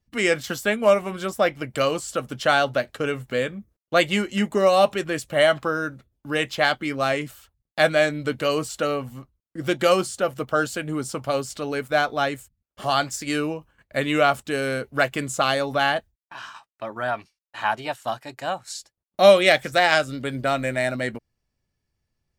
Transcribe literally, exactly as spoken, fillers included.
be interesting. One of them is just like the ghost of the child that could have been. Like you, you grow up in this pampered, rich, happy life, and then the ghost of the ghost of the person who was supposed to live that life haunts you, and you have to reconcile that. But Rem, how do you fuck a ghost? Oh yeah, because that hasn't been done in anime before.